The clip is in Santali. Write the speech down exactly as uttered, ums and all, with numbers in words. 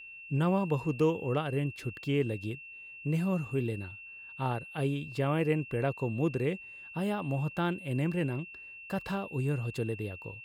ᱱᱟᱶᱟ ᱵᱟᱹᱦᱩ ᱫᱚ ᱚᱲᱟᱜ ᱨᱮᱱ ᱪᱷᱩᱴᱠᱤᱭᱮ ᱞᱟᱹᱜᱤᱫ ᱱᱮᱦᱚᱨ ᱦᱩᱭ ᱞᱮᱱᱟ ᱟᱨ ᱟᱭᱤᱡ ᱡᱟᱶᱟᱭ ᱨᱮᱱ ᱯᱮᱲᱟ ᱠᱚ ᱢᱩᱫᱽᱨᱮ ᱟᱭᱟᱜ ᱢᱚᱦᱚᱛᱟᱱ ᱮᱱᱮᱢ ᱨᱮᱱᱟᱜ ᱠᱟᱛᱷᱟ ᱩᱭᱦᱟᱹᱨ ᱦᱚᱪᱚ ᱞᱮᱫᱮᱭᱟᱠᱚ ᱾